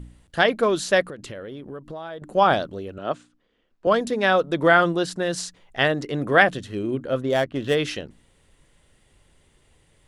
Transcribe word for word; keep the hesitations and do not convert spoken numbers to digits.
Tycho's secretary replied quietly enough, pointing out the groundlessness and ingratitude of the accusation.